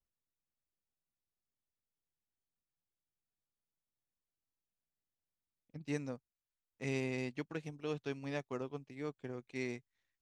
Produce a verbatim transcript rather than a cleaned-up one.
Entiendo. Eh, yo, por ejemplo, estoy muy de acuerdo contigo. Creo que